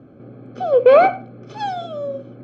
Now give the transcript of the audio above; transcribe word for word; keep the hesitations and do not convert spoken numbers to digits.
记得。